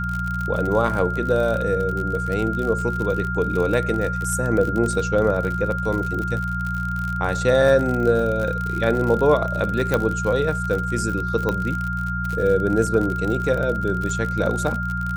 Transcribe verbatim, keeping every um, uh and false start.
وانواعها وكده والمفاهيم دي المفروض تبقى للكل، ولكن هتحسها ملموسه شويه مع الرجاله بتوع ميكانيكا، عشان يعني الموضوع ابليكابل شويه في تنفيذ الخطط دي بالنسبه للميكانيكا بشكل اوسع.